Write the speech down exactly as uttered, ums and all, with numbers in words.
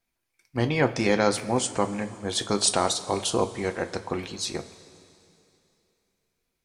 Many of the era's most prominent musical stars also appeared at the Coliseum.